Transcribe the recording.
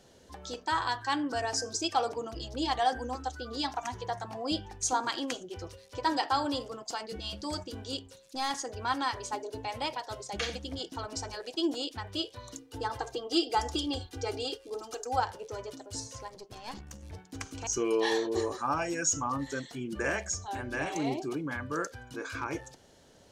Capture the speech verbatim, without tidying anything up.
kita akan berasumsi kalau gunung ini adalah gunung tertinggi yang pernah kita temui selama ini gitu. Kita nggak tahu nih gunung selanjutnya itu tingginya segimana, bisa jadi lebih pendek atau bisa jadi lebih tinggi. Kalau misalnya lebih tinggi, nanti yang tertinggi ganti nih jadi gunung kedua gitu aja terus selanjutnya ya. Okay. So highest mountain index, okay. And then we need to remember the height